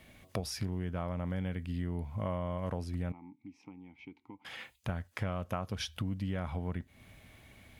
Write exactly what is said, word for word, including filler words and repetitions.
posiluje, dáva nám energiu, rozvíja nám myslenie a všetko, tak táto štúdia hovorí